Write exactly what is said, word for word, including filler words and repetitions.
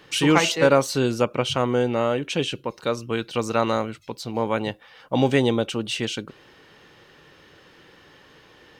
Już teraz zapraszamy na jutrzejszy podcast, bo jutro z rana już podsumowanie, omówienie meczu dzisiejszego.